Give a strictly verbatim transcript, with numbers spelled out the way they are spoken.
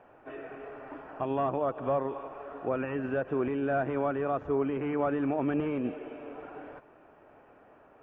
الله أكبر. والعزة لله ولرسوله وللمؤمنين.